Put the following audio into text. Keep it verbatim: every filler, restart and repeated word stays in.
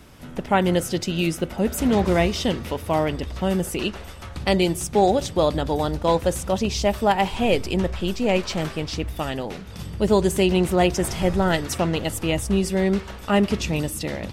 The Prime Minister to use the Pope's inauguration for foreign diplomacy. And in sport, world number one golfer Scottie Scheffler ahead in the P G A Championship final. With all this evening's latest headlines from the S B S Newsroom, I'm Katrina Stewart.